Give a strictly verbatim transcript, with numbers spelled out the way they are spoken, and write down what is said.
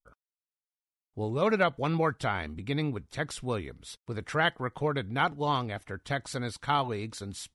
We'll load it up one more time, beginning with Tex Williams, with a track recorded not long after Tex and his colleagues and